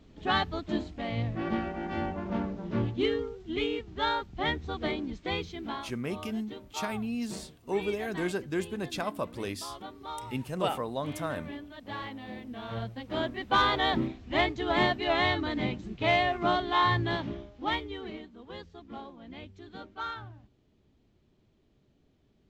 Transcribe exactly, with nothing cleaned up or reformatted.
trifle to spare. You leave the Pennsylvania station by Jamaican Chinese over there. There's a there's been a chow pho place in Kendall well, for a long time. Nothing could be finer than to have your ham and eggs in Carolina when you hear the whistle blow and egg to the bar.